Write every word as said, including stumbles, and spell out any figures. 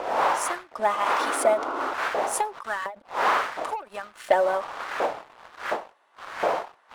So glad, he said. So glad. Poor young fellow.